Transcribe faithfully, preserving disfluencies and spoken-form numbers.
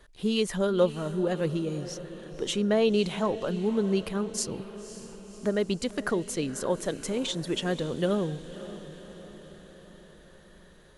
He is her lover, whoever he is, but she may need help and womanly counsel. There may be difficulties or temptations which I don't know.